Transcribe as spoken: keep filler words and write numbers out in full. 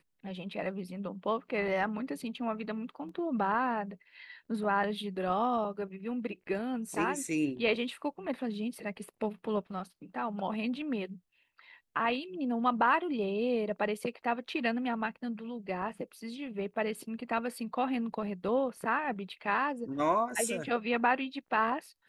A gente era vizinho de um povo que era muito assim, tinha uma vida muito conturbada, usuários de droga, viviam brigando, Sim, sabe? sim. E a gente ficou com medo. Falei, gente, será que esse povo pulou pro nosso quintal? Morrendo de medo. Aí, menina, uma barulheira, parecia que tava tirando minha máquina do lugar, você precisa de ver, parecendo que tava assim, correndo no corredor, sabe, de casa. A Nossa, gente ouvia barulho de passo.